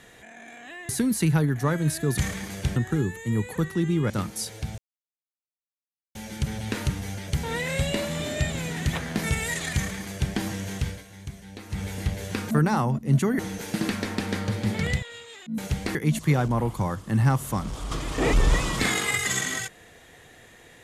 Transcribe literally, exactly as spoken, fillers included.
Soon see how your driving skills improve and you'll quickly be ready. Stunts. For now, enjoy your, your H P I model car and have fun.